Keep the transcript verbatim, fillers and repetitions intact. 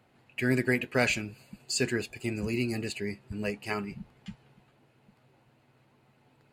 During the Great Depression, citrus became the leading industry in Lake County.